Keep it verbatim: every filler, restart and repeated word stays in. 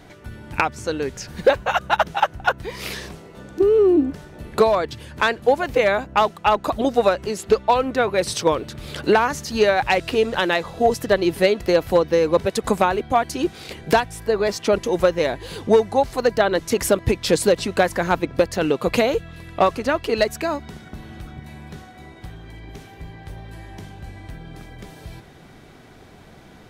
Absolute. mm. God. And over there, I'll, I'll move over, is the Under Restaurant. Last year I came and I hosted an event there for the Roberto Cavalli party. That's the restaurant over there. We'll go further down and take some pictures so that you guys can have a better look. Okay, okay, okay, let's go.